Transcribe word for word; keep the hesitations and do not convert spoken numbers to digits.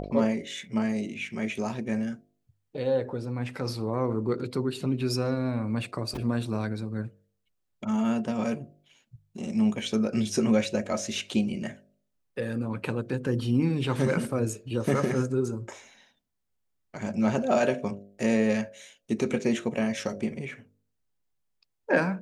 mais, mais, mais larga, né? É, coisa mais casual. Eu, go- eu tô gostando de usar umas calças mais largas agora. Ah, da hora. É, Não gosta da, você não gosta da calça skinny, né? É, não, aquela apertadinha já foi a fase. Já foi a fase do usando. Ah, não é da hora, pô. É, e tu pretende comprar na shopping mesmo? É,